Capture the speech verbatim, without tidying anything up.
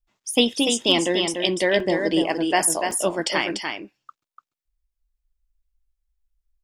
Safety, Safety standards, standards and durability, and durability of a vessel, of a vessel over time. Over time.